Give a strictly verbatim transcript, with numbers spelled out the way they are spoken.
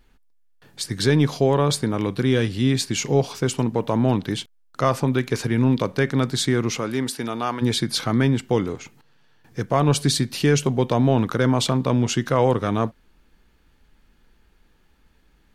Στην ξένη χώρα, στην αλωτρία γη, στις όχθες των ποταμών της, κάθονται και θρηνούν τα τέκνα της Ιερουσαλήμ στην ανάμνηση της χαμένης πόλεως. Επάνω στις σιτιές των ποταμών κρέμασαν τα μουσικά όργανα